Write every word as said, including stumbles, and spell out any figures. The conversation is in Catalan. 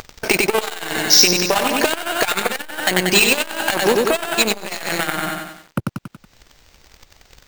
articulant simfònica, cambra, antiga, època i moderna.